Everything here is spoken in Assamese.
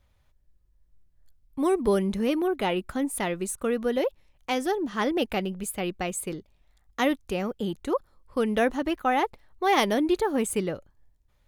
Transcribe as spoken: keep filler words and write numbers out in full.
মোৰ বন্ধুৱে মোৰ গাড়ীখন ছাৰ্ভিচ কৰিবলৈ এজন ভাল মেকানিক বিচাৰি পাইছিল আৰু তেওঁ এইটো সুন্দৰভাৱে কৰাত মই আনন্দিত হৈছিলোঁ।